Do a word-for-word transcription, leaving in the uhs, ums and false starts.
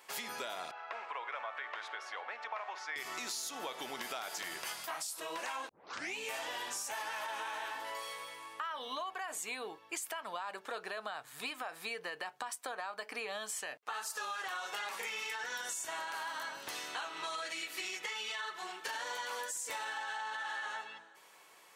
Vida, um programa feito especialmente para você e sua comunidade. Pastoral Criança. Alô Brasil! Está no ar o programa Viva a Vida da Pastoral da Criança. Pastoral da Criança, amor e vida em abundância.